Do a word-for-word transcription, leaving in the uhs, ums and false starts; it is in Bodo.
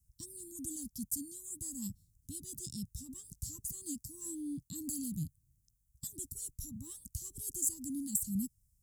आंनि मडुलार किचेननि अर्डारआ बेबायदि एफाबां थाब जानायखौ आं आन्दायलायबाय। आं बेखौ एफाबां थाब रेडि जागोन होनना सानाखै।